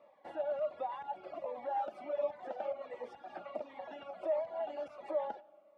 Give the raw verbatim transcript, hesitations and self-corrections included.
Survive or else we'll vanish. We will vanish from